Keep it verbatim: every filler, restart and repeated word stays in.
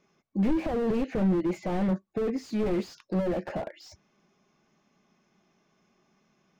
drew heavily from the design of previous year's leather cars.